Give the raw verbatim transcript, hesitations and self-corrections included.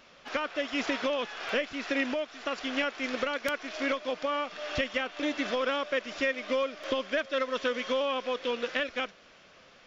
Καταιγιστικός, έχει στριμώξει στα σκοινιά την Μπράγκα, τη σφυροκοπά και για τρίτη φορά πετυχαίνει γκολ, το δεύτερο προσωπικό από τον Ελ Χαμπίμπ.